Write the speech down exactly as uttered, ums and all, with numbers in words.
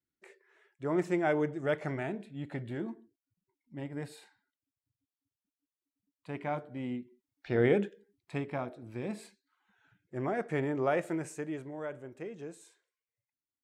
The only thing I would recommend you could do, make this, take out the period, take out this. In my opinion, life in the city is more advantageous